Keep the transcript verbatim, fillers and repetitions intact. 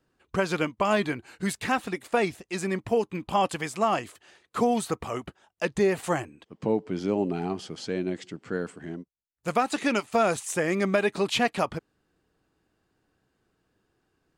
President Biden, whose Catholic faith is an important part of his life, calls the Pope a dear friend. The Pope is ill now, so say an extra prayer for him. The Vatican at first saying a medical checkup